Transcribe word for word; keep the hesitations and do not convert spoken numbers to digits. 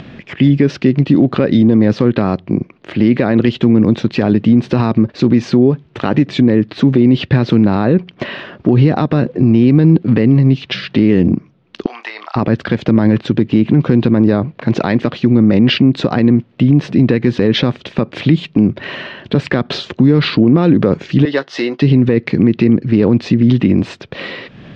Krieges gegen die Ukraine mehr Soldaten. Pflegeeinrichtungen und soziale Dienste haben sowieso traditionell zu wenig Personal. Woher aber nehmen, wenn nicht stehlen? Um dem Arbeitskräftemangel zu begegnen, könnte man ja ganz einfach junge Menschen zu einem Dienst in der Gesellschaft verpflichten. Das gab es früher schon mal über viele Jahrzehnte hinweg mit dem Wehr- und Zivildienst.